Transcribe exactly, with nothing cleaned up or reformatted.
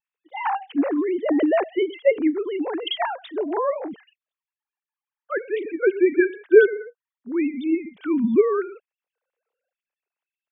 That's memories and the message that you really want to shout to the world. I think, I think it's this. We need to learn